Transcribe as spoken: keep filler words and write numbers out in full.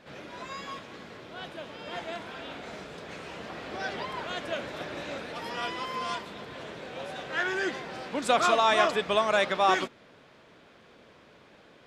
Woensdag zal Ajax dit belangrijke wapen